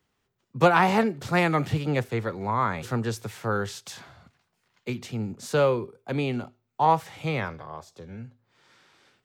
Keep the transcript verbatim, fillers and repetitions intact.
But I hadn't planned on picking a favorite line from just the first eighteen. So, I mean, offhand, Austin,